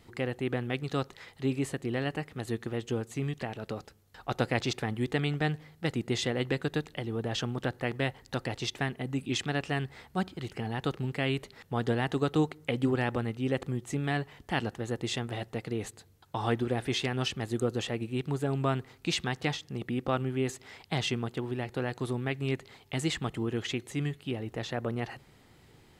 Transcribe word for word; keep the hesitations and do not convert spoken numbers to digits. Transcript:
keretében megnyitott Régészeti Leletek Mezőköves Zsolt című tárlatot. A Takács István gyűjteményben vetítéssel egybekötött előadáson mutatták be Takács István eddig ismeretlen vagy ritkán látott munkáit, majd a látogatók Egy órában egy életmű címmel tárlatvezetésen vehettek részt. A Hajdú-Ráfés János Mezőgazdasági Gépmúzeumban Kis Mátyás népi iparművész első Matyau világtalálkozón megnyílt Ez is Matyó örökség című kiállításában nyerhet.